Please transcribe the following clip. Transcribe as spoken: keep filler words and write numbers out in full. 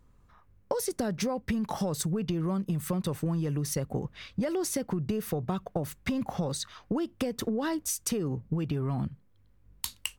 Osita draw pink horse wey dey run in front of one yellow circle. Yellow circle dey for back of pink horse wey get white tail wey dey run.